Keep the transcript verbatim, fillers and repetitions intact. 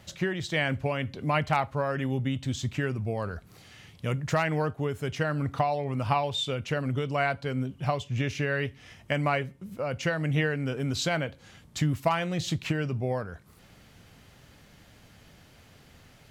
Security standpoint, my top priority will be to secure the border. You know, try and work with uh, Chairman McCall over in the House, uh, Chairman Goodlatte in the House Judiciary, and my uh, chairman here in the in the Senate to finally secure the border.